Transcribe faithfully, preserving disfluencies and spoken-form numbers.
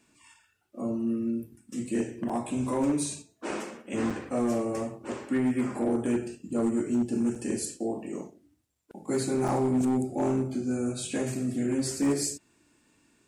Um, you get marking cones and uh, a pre-recorded yo-yo intimate test audio. Okay, so now we move on to the strength endurance test.